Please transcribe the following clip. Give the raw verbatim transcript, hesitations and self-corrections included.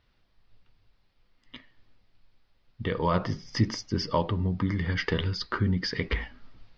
Der Ort ist Sitz des Automobilherstellers Koenigsegg.